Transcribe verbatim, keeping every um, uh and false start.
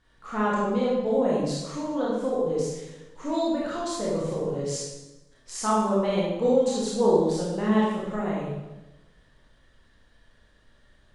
Crowd were mere boys, cruel and thoughtless, cruel because they were thoughtless. Some were men, gaunt as wolves and mad for prey.